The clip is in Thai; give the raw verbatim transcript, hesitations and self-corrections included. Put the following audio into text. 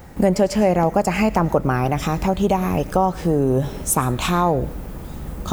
เงินชดเชยเราก็จะให้ตามกฎหมายนะคะเท่าที่ได้ก็คือสามเท่า